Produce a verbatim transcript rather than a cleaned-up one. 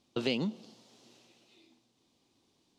living